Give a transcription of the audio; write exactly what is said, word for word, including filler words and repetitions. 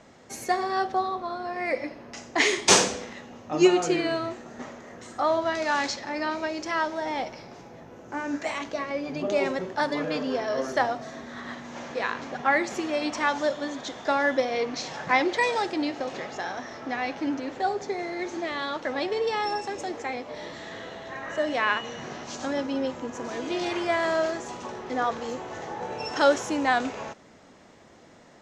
Support! YouTube! Oh my gosh, I got my tablet. I'm back at it again with other videos. So, yeah, the R C A tablet was garbage. I'm trying like a new filter, so now I can do filters now for my videos. I'm so excited. So yeah, I'm gonna be making some more videos and I'll be posting them